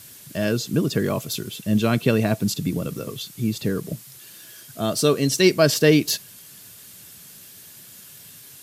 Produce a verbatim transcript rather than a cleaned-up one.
as military officers, and John Kelly happens to be one of those. He's terrible. Uh, so in State by State,